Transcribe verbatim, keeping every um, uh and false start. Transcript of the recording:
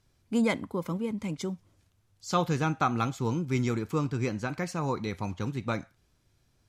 Ghi nhận của phóng viên Thành Trung. Sau thời gian tạm lắng xuống vì nhiều địa phương thực hiện giãn cách xã hội để phòng chống dịch bệnh,